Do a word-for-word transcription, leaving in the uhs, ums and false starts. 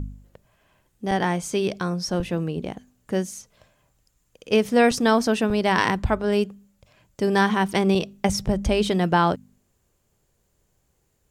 that I see on social media. Because if there's no social media, I probably do not have any expectation about